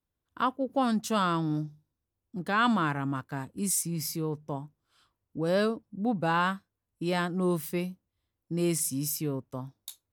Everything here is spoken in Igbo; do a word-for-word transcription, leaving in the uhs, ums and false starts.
akwụkwọ nchụanwụ nke a maara maka isi ísì ụtọ wee gbubaa ya n'ofe na-esi ísì ụtọ.